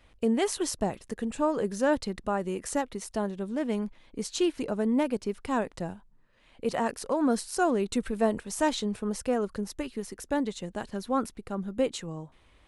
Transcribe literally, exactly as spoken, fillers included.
In this respect, the control exerted by the accepted standard of living is chiefly of a negative character. It acts almost solely to prevent recession from a scale of conspicuous expenditure that has once become habitual.